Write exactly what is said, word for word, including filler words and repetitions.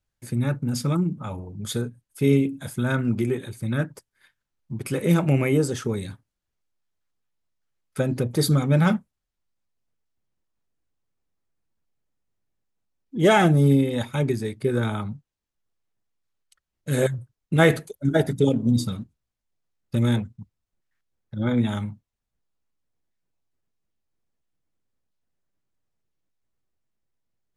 الألفينات مثلا، أو مس- في أفلام جيل الألفينات بتلاقيها مميزة شوية، فأنت بتسمع منها. يعني حاجة زي كده. آه، نايت نايت كلاب مثلا. تمام. تمام يا عم.